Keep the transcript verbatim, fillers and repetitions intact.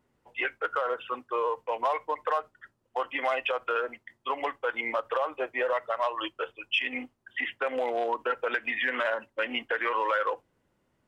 obiecte care sunt pe un alt contract. Vorbim aici de drumul perimetral, devierea canalului pe Sucini, sistemul de televiziune în interiorul aeroportului.